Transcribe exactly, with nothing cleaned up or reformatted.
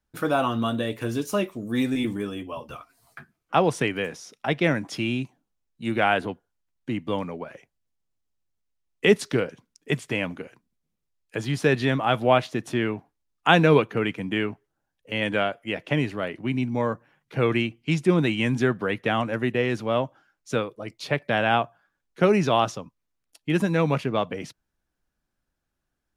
for that on Monday because it's like really, really well done. I will say this. I guarantee you guys will be blown away. It's good. It's damn good. As you said, Jim, I've watched it too. I know what Cody can do. And uh, yeah, Kenny's right. We need more Cody. He's doing the Yinzer breakdown every day as well. So like, check that out. Cody's awesome. He doesn't know much about baseball.